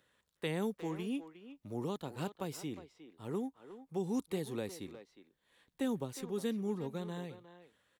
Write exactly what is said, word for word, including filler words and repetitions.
তেওঁ পৰি মূৰত আঘাত পাইছিল আৰু বহুত তেজ ওলাইছিল। তেওঁ বাচিব যেন মোৰ লগা নাই।